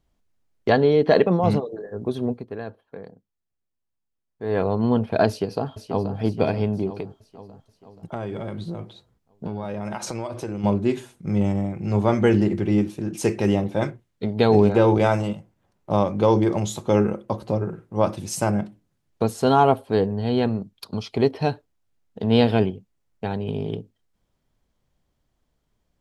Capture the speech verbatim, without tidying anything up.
يعني تقريبا معظم مم. الجزر ممكن تلاقيها في في عموما في آسيا، صح؟ أو محيط بقى هندي وكده. ايوه ايوه بالظبط. هو مم. يعني احسن وقت للمالديف من نوفمبر لابريل في السكه دي، يعني فاهم. الجو يعني. الجو يعني اه الجو بيبقى مستقر اكتر وقت في السنه. بس أنا أعرف إن هي م- مشكلتها إن هي غالية يعني.